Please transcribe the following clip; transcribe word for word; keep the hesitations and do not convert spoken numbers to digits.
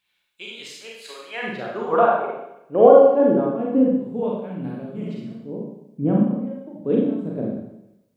ᱤᱧ ᱥᱢᱤᱛᱥᱳᱱᱤᱭᱟᱱ ᱡᱟᱹᱫᱩ ᱚᱲᱟᱜ ᱨᱮ ᱱᱚᱣᱟ ᱞᱮᱠᱟᱱ ᱱᱟᱯᱟᱭ ᱛᱮ ᱫᱚᱦᱚ ᱟᱠᱟᱱ ᱱᱟᱜᱟᱢᱤᱭᱟᱹ ᱪᱤᱱᱦᱟᱹ ᱠᱚ ᱧᱟᱢᱚᱜ ᱨᱮᱭᱟᱜ ᱫᱚ ᱵᱟᱹᱧ ᱟᱸᱥ ᱟᱠᱟᱱᱟ ᱾